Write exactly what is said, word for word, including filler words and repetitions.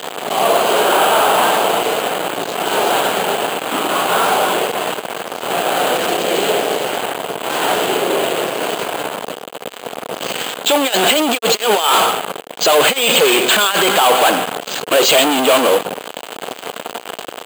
眾人聽見這話，就希奇他的教訓。我哋請院長老。